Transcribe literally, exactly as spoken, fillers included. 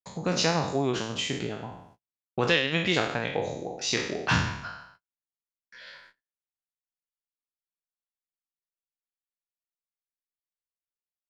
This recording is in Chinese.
湖跟其他的湖有什么区别吗？我在人民币上看见过湖，西湖。